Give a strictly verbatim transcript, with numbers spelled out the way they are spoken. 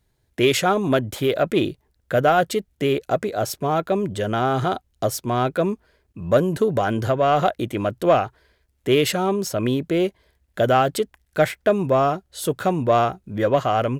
तेषां मध्ये अपि कदाचित् ते अपि अस्माकं जनाः अस्माकं बन्धुबान्धवाः इति मत्वा तेषां समीपे कदाचित् कष्टं वा सुखं वा व्यवहारं